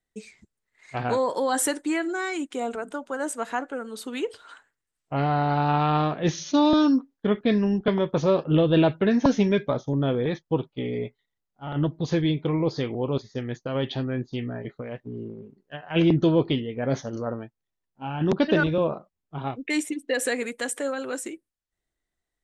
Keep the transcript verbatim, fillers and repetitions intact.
O, Ajá. o hacer pierna y que al rato puedas bajar pero no subir. Ah, eso creo que nunca me ha pasado. Lo de la prensa sí me pasó una vez porque ah, no puse bien, creo, los seguros y se me estaba echando encima y fue así. a- Alguien tuvo que llegar a salvarme. Ah, nunca he Pero, tenido. Ajá. ¿qué hiciste? O sea, ¿gritaste o algo así?